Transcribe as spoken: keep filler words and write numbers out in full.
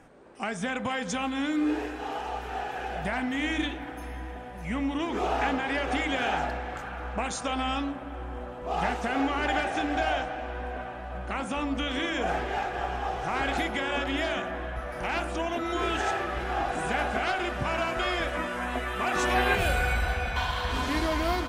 Azerbaycan'ın demir yumruk ameliyatıyla başlanan Vatan Muharebesi'nde kazandığı tarihi galebiye hasrolunmuş zafer paradı başladı. Bir ömür